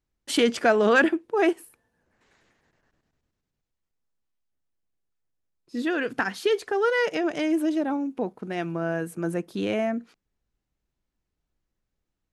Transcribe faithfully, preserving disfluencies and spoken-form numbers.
Cheia de calor, pois. Juro. Tá, cheia de calor é, é- é exagerar um pouco, né? Mas, mas aqui é.